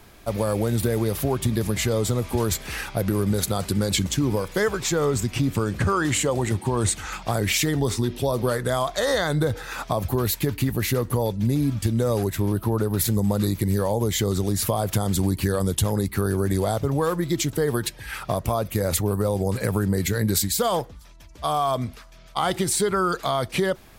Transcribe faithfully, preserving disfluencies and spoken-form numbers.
Wire Wednesday. We have fourteen different shows. And, of course, I'd be remiss not to mention two of our favorite shows, the Kiefer and Curry Show, which, of course, I shamelessly plug right now. And, of course, Kip Kiefer show called Need to Know, which we'll record every single Monday. You can hear all those shows at least five times a week here on the Tony Curry Radio app. And wherever you get your favorite uh, podcast, we're available in every major industry. So, um, I consider uh, Kip